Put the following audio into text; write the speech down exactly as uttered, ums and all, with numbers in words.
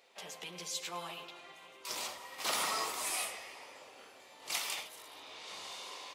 has been destroyed.